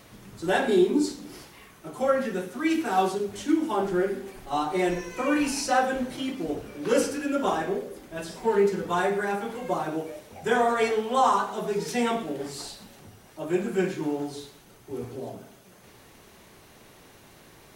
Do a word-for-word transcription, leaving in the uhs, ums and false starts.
So that means, according to the three thousand two hundred thirty-seven people listed in the Bible, that's according to the Biographical Bible, there are a lot of examples of individuals who have blown it.